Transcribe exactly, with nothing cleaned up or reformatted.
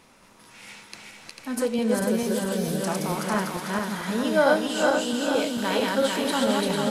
那这边呢，就是你们找找看，哪一个树叶，哪一棵树上的两